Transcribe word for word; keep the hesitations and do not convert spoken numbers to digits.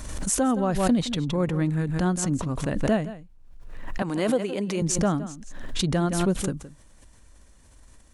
The Star wife finished embroidering her dancing cloth that day, and whenever the Indians danced, she danced with them.